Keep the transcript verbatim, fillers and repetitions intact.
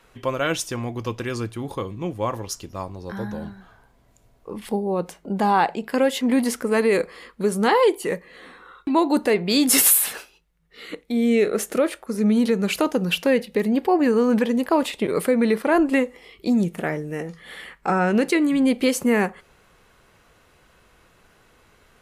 Понравишься, тебе могут отрезать ухо. Ну, варварски, да, но зато дом. Вот, да. И, короче, люди сказали, вы знаете, могут обидеться. И строчку заменили на что-то, на что я теперь не помню, но наверняка очень family-friendly и нейтральная. Но, тем не менее, песня